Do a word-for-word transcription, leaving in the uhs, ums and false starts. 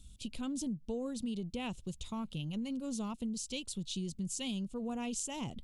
She comes and bores me to death with talking and then goes off and mistakes what she has been saying for what I said.